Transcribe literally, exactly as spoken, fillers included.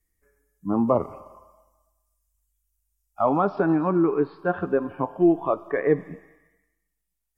من بره. او مثلا يقول له استخدم حقوقك كابن،